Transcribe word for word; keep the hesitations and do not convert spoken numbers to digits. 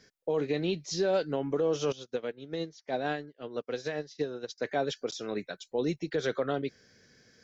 Organitza nombrosos esdeveniments cada any amb la presència de destacades personalitats polítiques, econòmiques i socials.